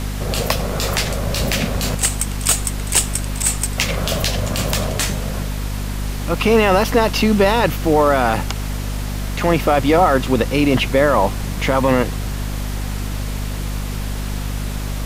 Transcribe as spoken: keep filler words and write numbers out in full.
Okay, now that's not too bad for uh, twenty-five yards with an eight inch barrel traveling